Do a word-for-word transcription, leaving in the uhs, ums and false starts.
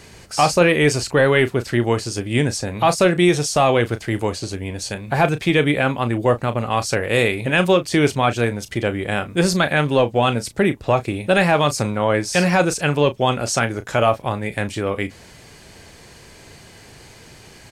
Oscillator A is a square wave with three voices of unison. Oscillator B is a saw wave with three voices of unison. I have the P W M on the warp knob on oscillator A, and envelope two is modulating this P W M. This is my envelope one, it's pretty plucky. Then I have on some noise, and I have this envelope one assigned to the cutoff on the M G L O eight.